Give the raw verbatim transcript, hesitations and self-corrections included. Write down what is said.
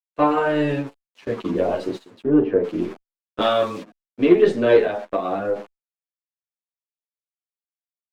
Five. Tricky, guys. It's, it's really tricky. Um, maybe just knight f five.